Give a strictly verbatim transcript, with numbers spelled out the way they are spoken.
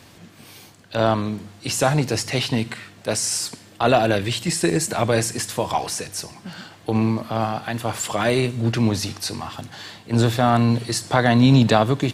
Ähm, ich sage nicht, dass Technik das Aller, Allerwichtigste ist, aber es ist Voraussetzung, um äh, einfach frei gute Musik zu machen. Insofern ist Paganini da wirklich